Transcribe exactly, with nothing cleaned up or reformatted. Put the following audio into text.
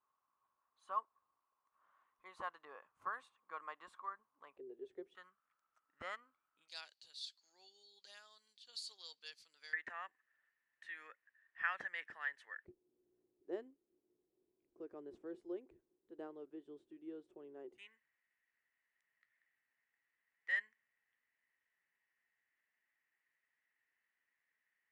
So, here's how to do it. First, go to my Discord, link in the description. Then, you got to scroll down just a little bit from the very top to how to make clients work. Then, click on this first link to download Visual Studios twenty nineteen. Then,